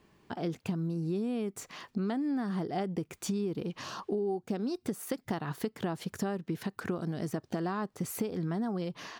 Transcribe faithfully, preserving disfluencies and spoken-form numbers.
الكميات منا هالقد كتيرة. وكمية السكر على فكرة في كتار بيفكروا أنه إذا ابتلعت السائل المنوي